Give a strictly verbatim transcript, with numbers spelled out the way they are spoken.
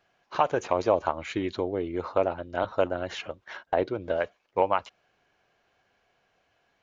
哈特乔教堂是一座位于荷兰南荷兰省莱顿的罗马教堂。